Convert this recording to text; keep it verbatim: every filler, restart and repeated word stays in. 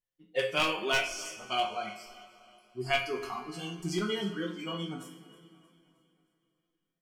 It felt less about like we have to accomplish it because you don't even really, you don't even